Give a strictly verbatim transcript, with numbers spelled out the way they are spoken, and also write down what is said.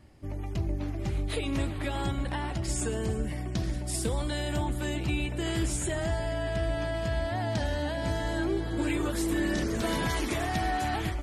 Nukan Axel, sonder om vir u te sê.